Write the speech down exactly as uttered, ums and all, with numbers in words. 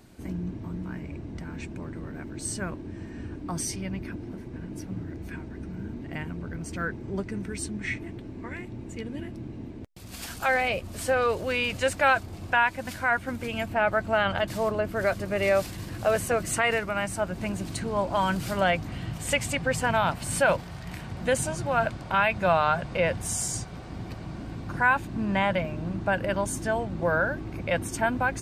thing on my dashboard or whatever. So I'll see you in a couple of minutes when we're at Fabricland, and we're gonna start looking for some shit. All right, see you in a minute. All right, so we just got back in the car from being in Fabricland. I totally forgot to video. I was so excited when I saw the Things of Tulle on for like sixty percent off. So this is what I got. It's craft netting, but it'll still work. It's ten bucks